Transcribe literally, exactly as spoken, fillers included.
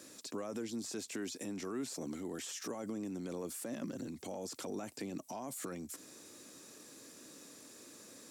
brothers and sisters in Jerusalem who are struggling in the middle of famine, and Paul's collecting an offering